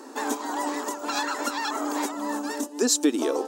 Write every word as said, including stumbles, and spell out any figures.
This video